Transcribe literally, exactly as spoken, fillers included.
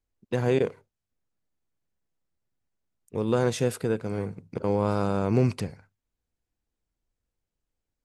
دي حقيقة. والله انا شايف كده كمان، هو ممتع.